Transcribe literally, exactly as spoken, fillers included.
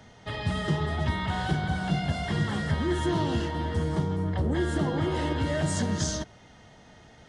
With our, with our essence.